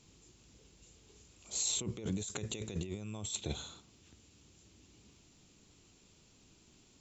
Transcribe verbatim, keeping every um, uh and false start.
супер дискотека девяностых